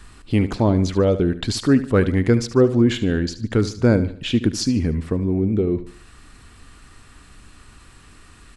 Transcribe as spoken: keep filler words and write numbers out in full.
He inclines rather to street fighting against revolutionaries because then she could see him from the window.